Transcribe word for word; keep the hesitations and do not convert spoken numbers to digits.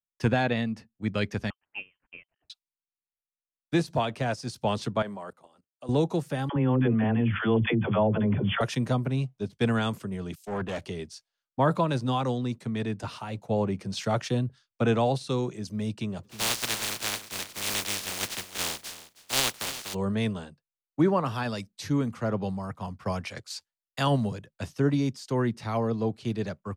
To that end, we'd like to thank... This podcast is sponsored by Marcon, a local family-owned and managed real estate development and construction company that's been around for nearly four decades. Marcon is not only committed to high-quality construction, but it also is making a positive impact in the communities in which it builds, all across the Lower Mainland. We want to highlight two incredible Marcon projects. Elmwood, a thirty-eight story tower located at Brook